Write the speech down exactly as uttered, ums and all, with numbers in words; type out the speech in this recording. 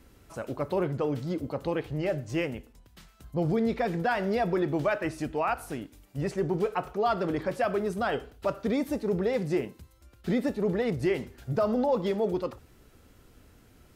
у которых долги, у которых нет денег. Но вы никогда не были бы в этой ситуации, если бы вы откладывали хотя бы, не знаю, по тридцать рублей в день. тридцать рублей в день. Да многие могут откладывать.